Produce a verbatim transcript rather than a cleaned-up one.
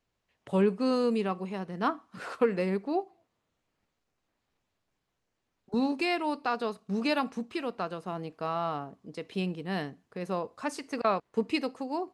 벌금이라고 해야 되나? 그걸 내고 무게로 따져서 무게랑 부피로 따져서 하니까 이제 비행기는 그래서 카시트가 부피도 크고